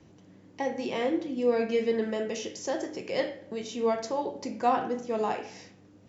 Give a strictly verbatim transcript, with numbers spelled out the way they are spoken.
At the end you are given a membership certificate which you are told to guard with your life